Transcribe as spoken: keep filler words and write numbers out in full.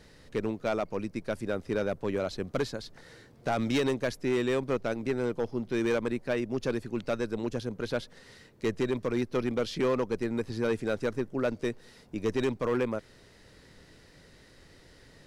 que nunca la política financiera de apoyo a las empresas. También en Castilla y León, pero también en el conjunto de Iberoamérica hay muchas dificultades de muchas empresas que tienen proyectos de inversión o que tienen necesidad de financiar circulante y que tienen problemas.